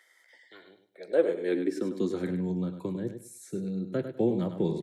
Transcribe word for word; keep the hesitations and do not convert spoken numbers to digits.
Ja neviem, jak by som to zhrnul nakoniec, tak pol na pol.